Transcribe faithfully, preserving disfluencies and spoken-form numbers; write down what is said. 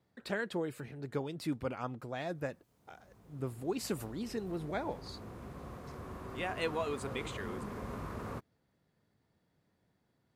territory for him to go into, but I'm glad that uh, the voice of reason was Wells. Yeah, it, well, it was a mixture. It was